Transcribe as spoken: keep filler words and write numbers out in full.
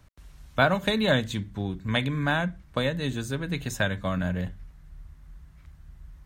برام خیلی عجیب بود. مگه مرد باید اجازه بده که سر کار نره؟